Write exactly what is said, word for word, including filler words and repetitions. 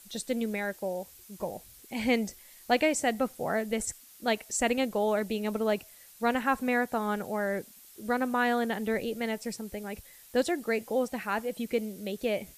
just a numerical goal. And like I said before, this like setting a goal or being able to like run a half marathon or run a mile in under eight minutes or something, like those are great goals to have if you can make it